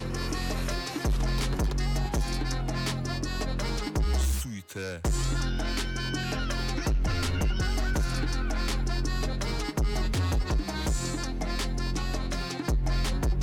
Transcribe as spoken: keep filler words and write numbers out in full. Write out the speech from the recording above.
Suite.